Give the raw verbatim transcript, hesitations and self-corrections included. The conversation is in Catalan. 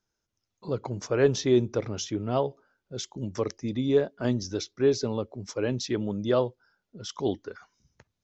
La Conferència Internacional es convertiria anys després en la Conferència Mundial Escolta.